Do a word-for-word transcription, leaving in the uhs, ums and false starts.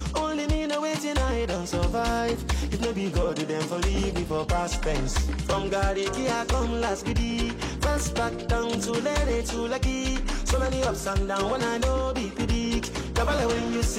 Only me know waiting, I don't survive. If no be God, then for leave me for past tense. From Gariki I come last giddy. First back down to let it to lucky. So many ups and downs when I know be predict. Double when you see